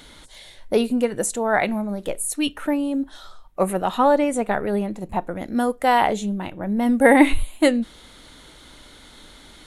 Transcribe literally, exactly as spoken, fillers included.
that you can get at the store. I normally get sweet cream. Over the holidays, I got really into the peppermint mocha, as you might remember. And